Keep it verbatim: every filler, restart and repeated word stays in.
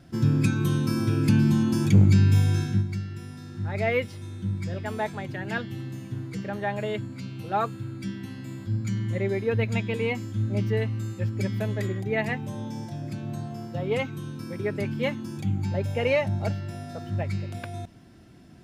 Hi guys, welcome back my channel Vikram Jangde blog. मेरी video देखने के लिए नीचे डिस्क्रिप्शन पे लिंक दिया है, जाइए वीडियो देखिए, लाइक करिए और सब्सक्राइब करिए।